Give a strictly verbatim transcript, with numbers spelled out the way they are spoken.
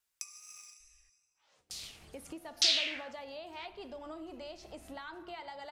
इसकी सबसे बड़ी वजह यह है कि दोनों ही देश इस्लाम के अलग अलग